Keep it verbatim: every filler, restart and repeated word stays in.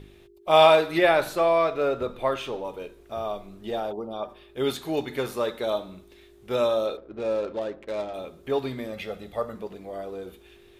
Uh, yeah, I saw the the partial of it. Um, yeah, I went out. It was cool because like um, the the like uh, building manager of the apartment building where I live.